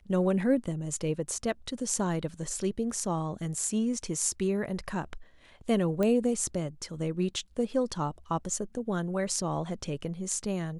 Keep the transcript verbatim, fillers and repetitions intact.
No one heard them as David stepped to the side of the sleeping Saul and seized his spear and cup. Then away they sped till they reached the hilltop opposite the one where Saul had taken his stand.